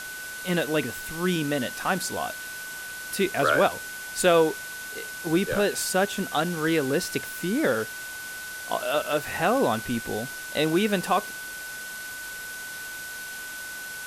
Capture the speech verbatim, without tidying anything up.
in a, like a three minute time slot too, as right. well. So we yeah. put such an unrealistic fear of hell on people. And we even talked